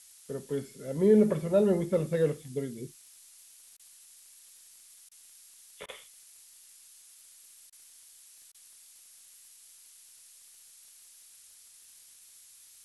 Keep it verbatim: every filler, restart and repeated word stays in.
Pero pues a mí en lo personal me gusta la saga de los androides.